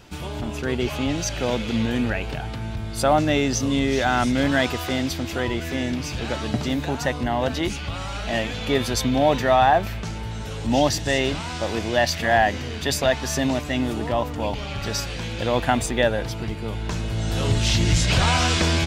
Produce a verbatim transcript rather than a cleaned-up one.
from three D Fins called the Moonraker. So on these new um, Moonraker fins from three D Fins, we've got the dimple technology, and it gives us more drive, more speed, but with less drag. Just like the similar thing with the golf ball. Just, it all comes together, it's pretty cool.